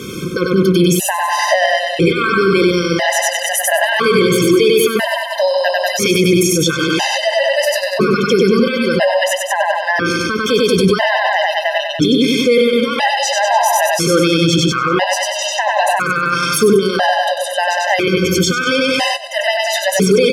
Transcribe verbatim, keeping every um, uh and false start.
dal punto di vista del grado, della sicurezza stradale, della sicurezza, dei diritti sociali. Come Partito Democratico abbiamo presentato un pacchetto di quaranta emendamenti per dare la nostra visione di città sul diritti sociali, interventi sulla sicurezza,